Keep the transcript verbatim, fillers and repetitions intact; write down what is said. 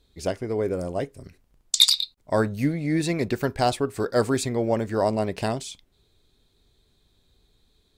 exactly the way that I like them. Are you using a different password for every single one of your online accounts?